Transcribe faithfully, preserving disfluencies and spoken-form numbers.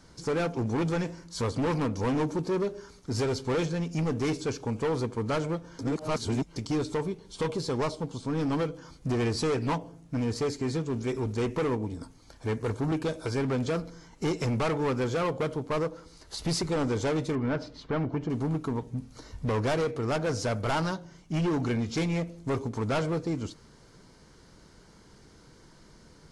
Представляват оборудване с възможна двойна употреба за разпореждане, има действащ контрол за продажба на такива стоки, стоки съгласно постановление номер деветдесет и едно на Министерския съвет от две хиляди и първа година. Република Азербайджан е ембаргова държава, която попада в списъка на държавите и организациите, спрямо които Република България прилага забрана или ограничение върху продажбата и доставката.